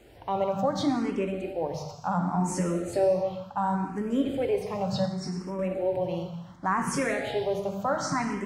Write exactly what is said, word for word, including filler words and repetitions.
Um, and unfortunately getting divorced um, also. So um, the need for this kind of service is growing globally. Last year actually was the first time in the